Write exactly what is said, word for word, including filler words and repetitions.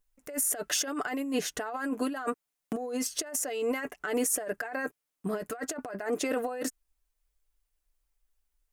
ते सक्षम आनी निश्ठावान गुलाम मुईझच्या सैन्यांत आनी सरकारांत म्हत्वाच्या पदांचेर वयर